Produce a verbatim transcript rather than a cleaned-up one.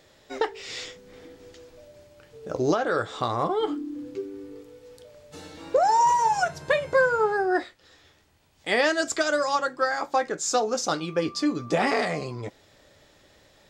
A letter, huh? Woo! It's paper! And it's got her autograph. I could sell this on eBay too. Dang!